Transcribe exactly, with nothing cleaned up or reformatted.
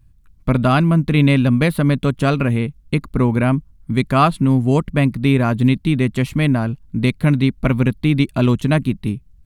ਪ੍ਰਧਾਨ ਮੰਤਰੀ ਨੇ ਲੰਬੇ ਸਮੇਂ ਤੋਂ ਚੱਲ ਰਹੇ ਇੱਕ ਪ੍ਰੋਗਰਾਮ ਵਿਕਾਸ ਨੂੰ ਵੋਟ ਬੈਂਕ ਦੀ ਰਾਜਨੀਤੀ ਦੇ ਚਸ਼ਮੇ ਨਾਲ ਦੇਖਣ ਦੀ ਪ੍ਰਵਿਰਤੀ ਦੀ ਆਲੋਚਨਾ ਕੀਤੀ।